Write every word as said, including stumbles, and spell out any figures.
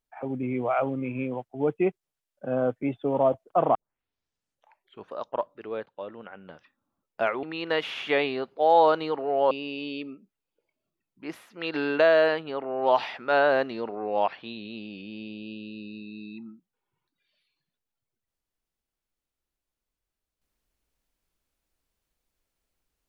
حوله وعونه وقوته في سورة الرعد. سوف أقرأ برواية قالون عن نافع. أعوذ من الشيطان الرجيم. بسم الله الرحمن الرحيم.